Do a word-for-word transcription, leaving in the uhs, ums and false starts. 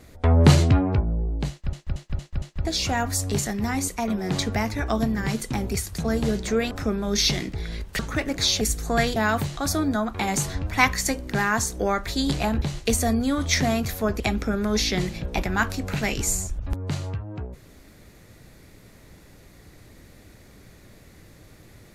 The shelves is a nice element to better organize and display your drink promotion. Acrylic display shelf, also known as plexiglass or P M, is a new trend for the promotion at the marketplace.